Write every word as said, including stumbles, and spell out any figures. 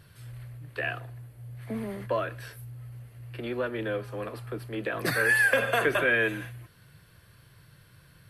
down. Mm-hmm. But can you let me know if someone else puts me down first? Because then